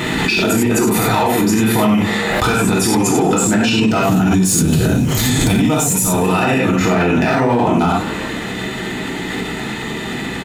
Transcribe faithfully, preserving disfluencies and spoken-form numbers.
Also nicht also Verkauf im Sinne von Präsentation so, dass Menschen Daten angezündet werden. Bei mir war es Zauberei und Trial and Error und nach